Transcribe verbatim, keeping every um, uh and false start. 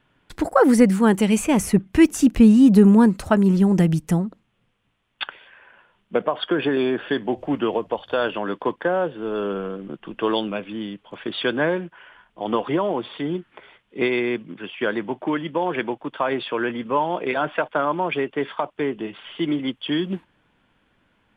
Pourquoi vous êtes-vous intéressé à ce petit pays de moins de trois millions d'habitants ? Ben parce que j'ai fait beaucoup de reportages dans le Caucase, euh, tout au long de ma vie professionnelle, en Orient aussi. Et je suis allé beaucoup au Liban, j'ai beaucoup travaillé sur le Liban. Et à un certain moment, j'ai été frappé des similitudes